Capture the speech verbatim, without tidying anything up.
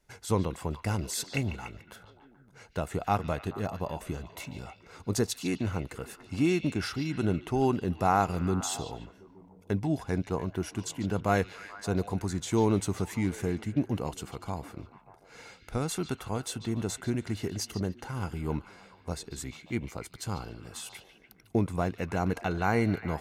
sondern von ganz England. Dafür arbeitet er aber auch wie ein Tier und setzt jeden Handgriff, jeden geschriebenen Ton in bare Münze um. Ein Buchhändler unterstützt ihn dabei, seine Kompositionen zu vervielfältigen und auch zu verkaufen. Purcell betreut zudem das königliche Instrumentarium, was er sich ebenfalls bezahlen lässt. Und weil er damit allein noch